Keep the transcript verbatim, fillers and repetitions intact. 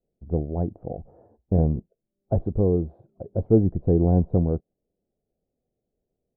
delightful. And I suppose I suppose you could say Land Somewhere